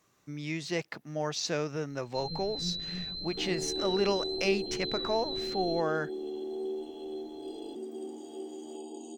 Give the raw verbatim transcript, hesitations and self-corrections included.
Music more so than the vocals, which is a little atypical for